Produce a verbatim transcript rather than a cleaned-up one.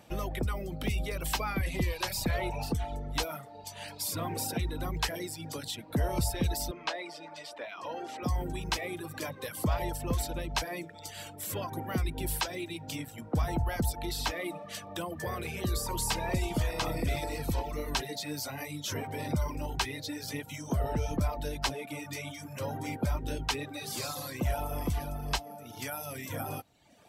Logan on B, yeah, the fire here, that's haters, yeah. Some say that I'm crazy, but your girl said it's amazing. It's that old flow and we native, got that fire flow so they pay me. Fuck around and get faded, give you white raps or get shady. Don't wanna hear it, so save it. I'm in it for the riches, I ain't tripping on no bitches. If you heard about the clicking, then you know we bout the business. Yeah, yeah, yeah, yeah, yeah.